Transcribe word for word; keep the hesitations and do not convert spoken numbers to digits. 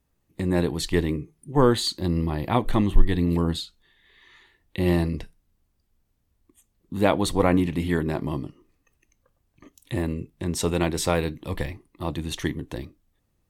and that it was getting worse and my outcomes were getting worse. And that was what I needed to hear in that moment. And and so then I decided, okay, I'll do this treatment thing.